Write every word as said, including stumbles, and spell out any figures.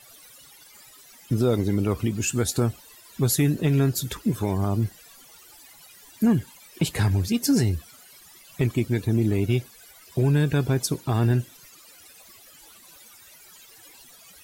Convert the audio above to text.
Sagen Sie mir doch, liebe Schwester, was Sie in England zu tun vorhaben. »Nun, ich kam, um Sie zu sehen«, entgegnete Milady, ohne dabei zu ahnen,